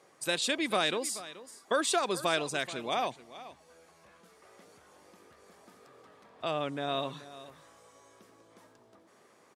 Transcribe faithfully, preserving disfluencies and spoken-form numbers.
So that should be Vitals. First shot was Vitals, actually. Wow. Oh, no.